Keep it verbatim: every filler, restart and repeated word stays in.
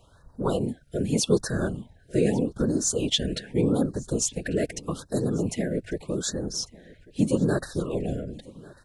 When, on his return, the young police agent remembered this neglect of elementary precautions, he did not feel alarmed.